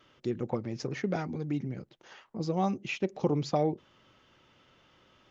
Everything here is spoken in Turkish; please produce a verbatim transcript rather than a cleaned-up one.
geride koymaya çalışıyor. Ben bunu bilmiyordum. O zaman işte kurumsal